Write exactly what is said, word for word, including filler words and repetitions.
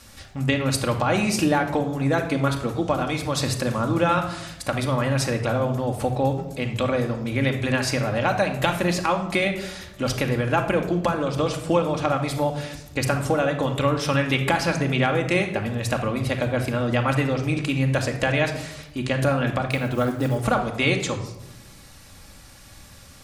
de nuestro país. La comunidad que más preocupa ahora mismo es Extremadura. Esta misma mañana se declaraba un nuevo foco en Torre de Don Miguel, en plena Sierra de Gata, en Cáceres, aunque los que de verdad preocupan, los dos fuegos ahora mismo que están fuera de control, son el de Casas de Mirabete, también en esta provincia, que ha calcinado ya más de dos mil quinientas hectáreas y que ha entrado en el Parque Natural de Monfragüe. De hecho,